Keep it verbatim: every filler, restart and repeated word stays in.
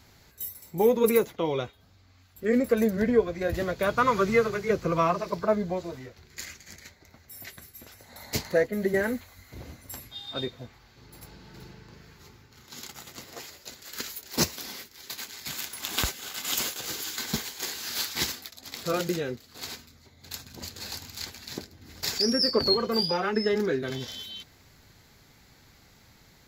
बहुत वधिया स्टॉल है। ये नहीं कली वीडियो वधिया, जे मैं कहता ना वधिया तो वधिया, सलवार का कपड़ा भी बहुत वधिया। सेकंड डिजाइन आ देखो, थर्ड डिजाइन इहदे च घट्टो घट्ट तुहानूं बारह डिजाइन मिल जाएंगे।